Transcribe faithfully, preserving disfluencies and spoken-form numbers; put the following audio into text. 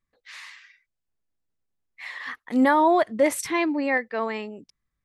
No, this time we are going